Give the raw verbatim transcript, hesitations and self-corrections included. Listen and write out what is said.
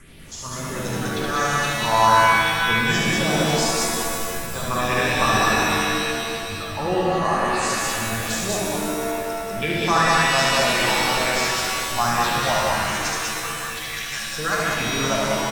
Correct.